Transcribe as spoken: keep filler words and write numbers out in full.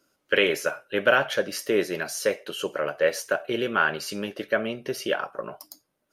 Presa, le braccia distese in assetto sopra la testa e le mani simmetricamente si aprono.